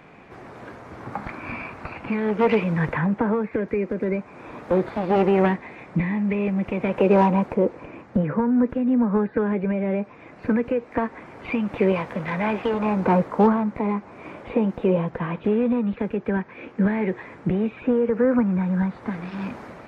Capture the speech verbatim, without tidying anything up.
地球ぐるりの短波放送ということで、エイチジービー は南米向けだけではなく日本向けにも放送を始められ、その結果せんきゅうひゃくななじゅうねんだいこう半からせんきゅうひゃくはちじゅうねんにかけてはいわゆる ビーシーエル ブームになりましたね。